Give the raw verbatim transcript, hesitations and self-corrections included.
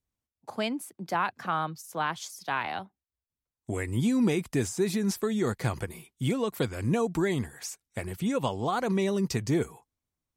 quince.com slash style. When you make decisions for your company, you look for the no-brainers. And if you have a lot of mailing to do,